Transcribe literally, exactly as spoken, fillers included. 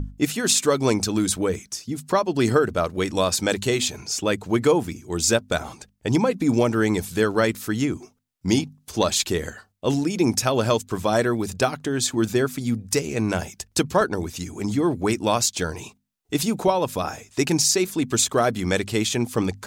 If you're struggling to lose weight, you've probably heard about weight loss medications like Wegovy or Zepbound, and you might be wondering if they're right for you. Meet PlushCare, a leading telehealth provider with doctors who are there for you day and night to partner with you in your weight loss journey. If you qualify, they can safely prescribe you medication from the